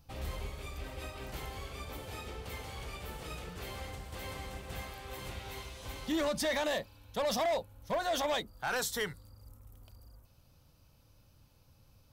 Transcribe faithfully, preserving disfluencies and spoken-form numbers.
কি হচ্ছে এখানে? চলো সরো, সরে যাও সবাই। Arrest him.